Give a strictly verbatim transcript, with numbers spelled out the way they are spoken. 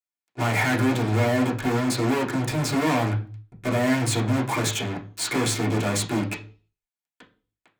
My haggard and wild appearance awoke in Tinsaran, but I answered no question, scarcely did I speak.